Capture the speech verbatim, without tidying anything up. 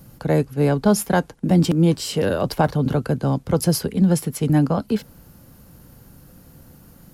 Krajowych Autostrad będzie mieć otwartą drogę do procesu inwestycyjnego i